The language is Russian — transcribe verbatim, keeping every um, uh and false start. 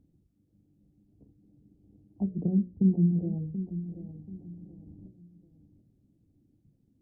Афганский мемориал.